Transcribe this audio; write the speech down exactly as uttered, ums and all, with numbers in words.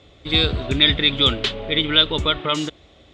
is a grinnell trick zone. It is block opened from the